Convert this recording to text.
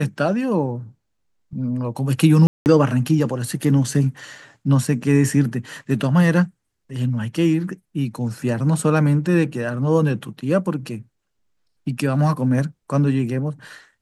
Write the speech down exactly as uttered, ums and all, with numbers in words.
estadio, no, como es que yo no he ido a Barranquilla, por eso es que no sé, no sé qué decirte. De todas maneras, eh, no hay que ir y confiarnos solamente de quedarnos donde tu tía, porque ¿y qué vamos a comer cuando lleguemos?